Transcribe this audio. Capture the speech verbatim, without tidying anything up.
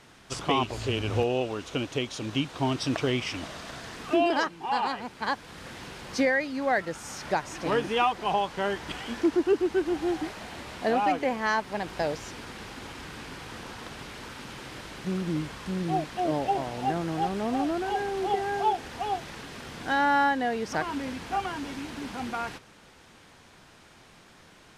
It's a complicated hole where it's going to take some deep concentration. Oh my! Jerry, you are disgusting. Where's the alcohol cart? I don't ah, think they have one of those. Oh, oh, oh, oh, no, no, no, no, no, no, no, no. Ah, uh, no, you suck. Come on, baby. Come on, baby. You can come back.